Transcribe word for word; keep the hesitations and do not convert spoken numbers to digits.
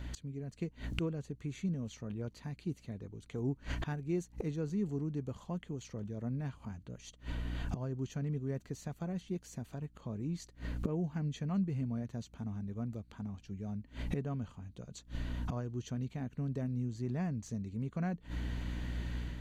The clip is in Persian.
میگیرد که دولت پیشین استرالیا تاکید کرده بود که او هرگز اجازه ورود به خاک استرالیا را نخواهد داشت. آقای بوچانی میگوید که سفرش یک سفر کاری است و او همچنان به حمایت از پناهندگان و پناهجویان ادامه خواهد داد. آقای بوچانی که اکنون در نیوزیلند زندگی می‌کند